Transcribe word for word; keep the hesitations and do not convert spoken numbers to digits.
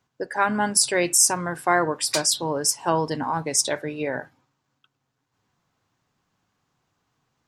The Canman Straits Summer Fireworks Festival is held in August every year.